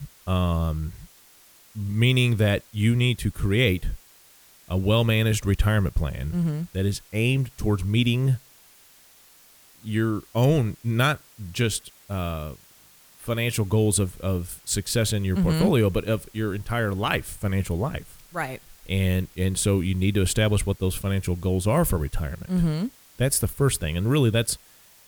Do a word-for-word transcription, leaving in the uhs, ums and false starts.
um, meaning that you need to create a well-managed retirement plan mm-hmm. that is aimed towards meeting your own, not just uh, financial goals of, of success in your mm-hmm. portfolio, but of your entire life, financial life. Right. And and so you need to establish what those financial goals are for retirement. Mm-hmm. That's the first thing. And really that's